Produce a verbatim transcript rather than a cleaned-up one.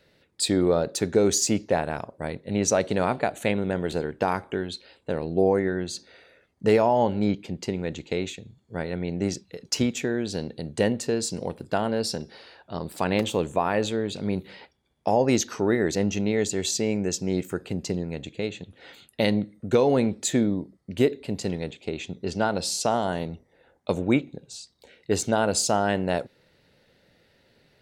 to uh, to go seek that out, right? And he's like, you know, I've got family members that are doctors, that are lawyers. They all need continuing education, right? I mean, these teachers and, and dentists and orthodontists and um, financial advisors, I mean, all these careers, engineers, they're seeing this need for continuing education. And going to get continuing education is not a sign of weakness. It's not a sign that